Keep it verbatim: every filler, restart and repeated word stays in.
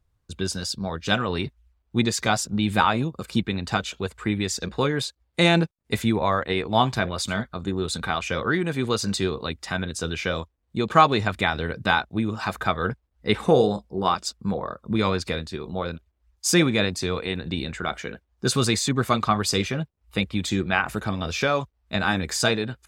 business more generally. We discuss the value of keeping in touch with previous employers. And if you are a longtime listener of the Lewis and Kyle show, or even if you've listened to like ten minutes of the show, you'll probably have gathered that we have covered a whole lot more. We always get into more than say we get into in the introduction. This was a super fun conversation. Thank you to Matt for coming on the show, and I'm excited